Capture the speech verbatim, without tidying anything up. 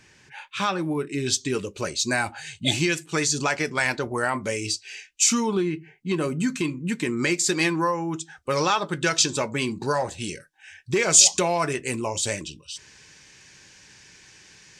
Hollywood is still the place. Now, you hear places like Atlanta, where I'm based, truly, you know, you can you can make some inroads, but a lot of productions are being brought here. They are started in Los Angeles.